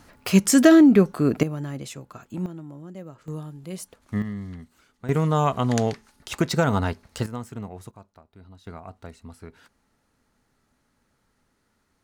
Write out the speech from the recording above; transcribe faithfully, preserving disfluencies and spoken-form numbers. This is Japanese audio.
決断力ではないでしょうか。今のままでは不安ですと。うん、まあ、いろんなあの聞く力がない、決断するのが遅かったという話があったりします。